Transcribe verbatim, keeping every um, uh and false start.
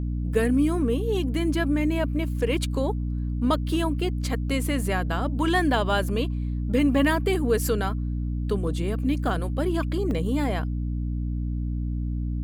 گرمیوں میں ایک دن جب میں نے اپنے فریج کو مکھیوں کے چھتے سے زیادہ بلند آواز میں بھنبھناتے ہوئے سنا تو مجھے اپنے کانوں پر یقین نہیں آیا!